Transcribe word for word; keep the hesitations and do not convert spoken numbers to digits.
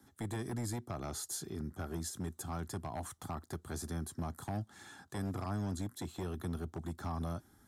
Wie der Élysée-Palast in Paris mitteilte, beauftragte Präsident Macron den dreiundsiebzigjährigen Republikaner